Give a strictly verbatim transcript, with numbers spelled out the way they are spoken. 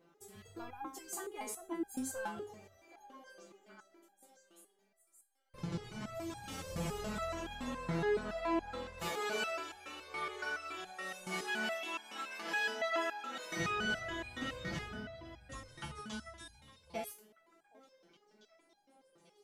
瀏覽最新嘅新聞資訊。